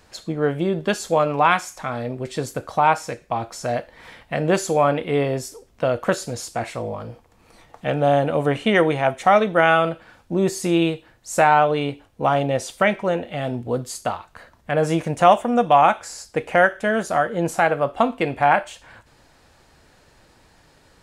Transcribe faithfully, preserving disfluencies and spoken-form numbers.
We reviewed this one last time, which is the classic box set, and this one is the Christmas special one. And then over here we have Charlie Brown, Lucy, Sally, Linus, Franklin, and Woodstock. And as you can tell from the box, the characters are inside of a pumpkin patch.